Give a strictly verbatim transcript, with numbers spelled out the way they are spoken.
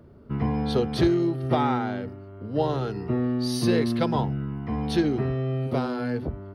So two, five, one, six. Come on. Two, five,